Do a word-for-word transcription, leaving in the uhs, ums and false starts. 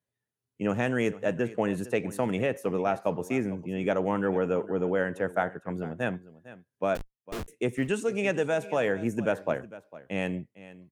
you know, Henry at, at this point is just taking so many hits over the last couple of seasons. You know, you got to wonder where the where the wear and tear factor comes in with him. But if you're just looking at the best player, he's the best player. And